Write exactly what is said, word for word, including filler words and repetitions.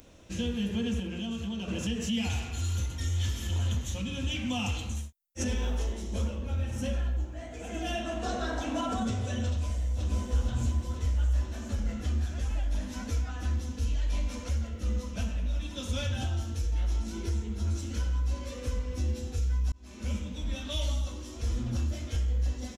Después de celebrar tenemos la presencia. Sonido Enigma.